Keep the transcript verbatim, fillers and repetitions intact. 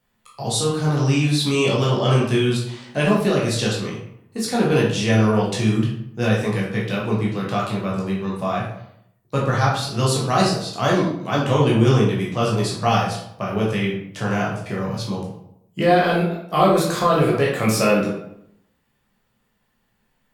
also kind of leaves me a little unenthused, and I don't feel like it's just me. It's kind of been a general toot that I think I've picked up when people are talking about the Librem five, but perhaps they'll surprise us. I'm I'm totally willing to be pleasantly surprised by what they turn out with Pure O S Mobile. Yeah, and I was kind of a bit concerned